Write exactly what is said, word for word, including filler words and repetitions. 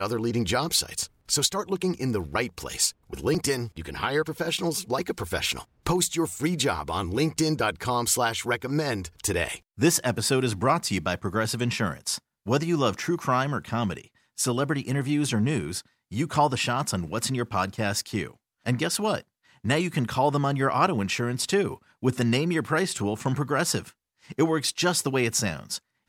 other leading job sites. So start looking in the right place. With LinkedIn, you can hire professionals like a professional. Post your free job on linkedin dot com slash recommend today. This episode is brought to you by Progressive Insurance. Whether you love true crime or comedy, celebrity interviews or news, you call the shots on what's in your podcast queue. And guess what? Now you can call them on your auto insurance too with the Name Your Price tool from Progressive. It works just the way it sounds.